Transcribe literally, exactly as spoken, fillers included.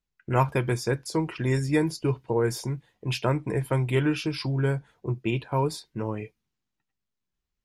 Nach der Besetzung Schlesiens durch Preußen entstanden evangelische Schule und Bethaus neu.